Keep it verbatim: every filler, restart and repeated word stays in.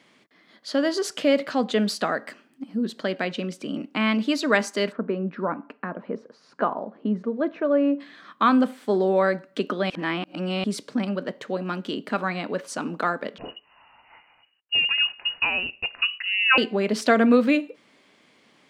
So there's this kid called Jim Stark, who's played by James Dean, and he's arrested for being drunk out of his skull. He's literally on the floor giggling, and he's playing with a toy monkey, covering it with some garbage. Great way to start a movie.